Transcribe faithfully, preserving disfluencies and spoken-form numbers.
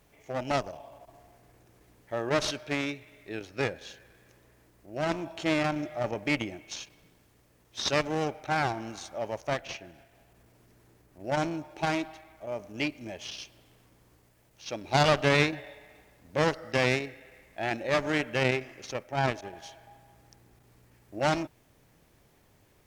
for a mother. Her recipe is this: one can of obedience, several pounds of affection, one pint of neatness, some holiday, birthday, and everyday surprises. One